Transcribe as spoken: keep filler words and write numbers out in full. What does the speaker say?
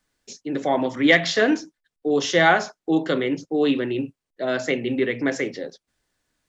in the form of reactions or shares or comments or even in uh, sending direct messages.